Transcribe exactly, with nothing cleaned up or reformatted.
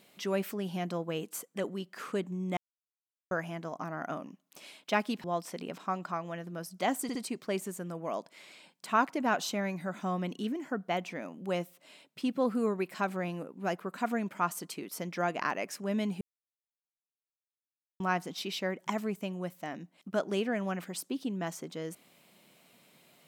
joyfully handle weights that we could never handle on our own. Jackie, walled city of Hong Kong, one of the most destitute places in the world, talked about sharing her home and even her bedroom with people who are recovering, like recovering prostitutes and drug addicts, women who lives, and she shared everything with them. But later in one of her speaking messages,